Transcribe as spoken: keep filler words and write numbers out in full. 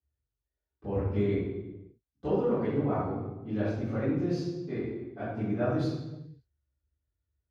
porque todo lo que yo hago y las diferentes, eh, actividades